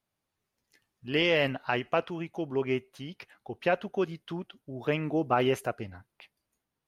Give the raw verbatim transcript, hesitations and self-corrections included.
Lehen aipaturiko blogetik kopiatuko ditut hurrengo baieztapenak.